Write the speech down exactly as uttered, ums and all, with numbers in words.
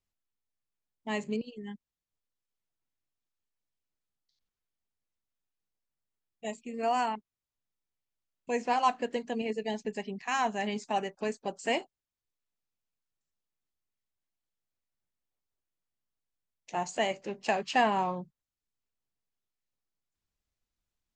Mas, menina, pesquisa lá. Pois vai lá, porque eu tenho que também resolver umas coisas aqui em casa. A gente fala depois, pode ser? Tá certo. Tchau, tchau.